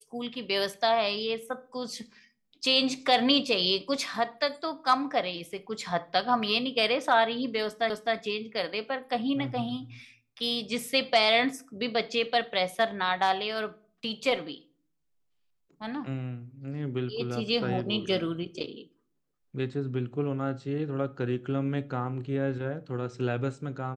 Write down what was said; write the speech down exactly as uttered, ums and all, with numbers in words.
School की व्यवस्था है, ये सब कुछ चेंज करनी चाहिए कुछ हद तक, तो कम करें इसे कुछ हद तक। हम ये नहीं कह रहे सारी ही व्यवस्था व्यवस्था चेंज कर दे, पर कहीं ना कहीं कि जिससे पेरेंट्स भी बच्चे पर प्रेशर ना डाले और टीचर भी, है ना। नहीं बिल्कुल, ये चीजें होनी जरूरी चाहिए, ये चीज बिल्कुल होना चाहिए। थोड़ा करिकुलम में काम किया जाए, थोड़ा सिलेबस में काम